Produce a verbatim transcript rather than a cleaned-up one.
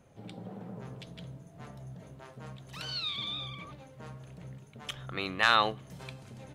I mean, now